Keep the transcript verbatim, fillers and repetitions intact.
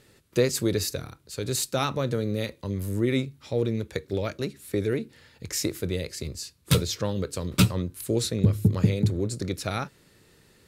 That's where to start. So just start by doing that. I'm really holding the pick lightly, feathery, except for the accents. For the strong bits, I'm, I'm forcing my, my hand towards the guitar.